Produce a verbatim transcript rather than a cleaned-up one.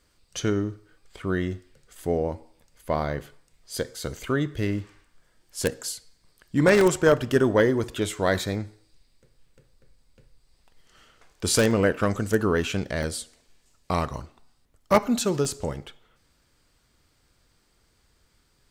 two, three, four, five, six. So three p, six. You may also be able to get away with just writing the same electron configuration as argon. Up until this point,